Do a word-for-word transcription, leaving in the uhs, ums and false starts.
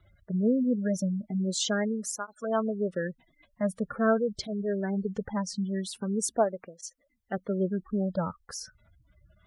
The moon had risen and was shining softly on the river as the crowded tender landed the passengers from the Spartacus at the Liverpool docks.